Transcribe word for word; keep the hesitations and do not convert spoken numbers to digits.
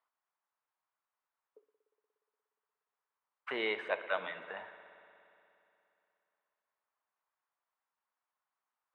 Sí, exactamente.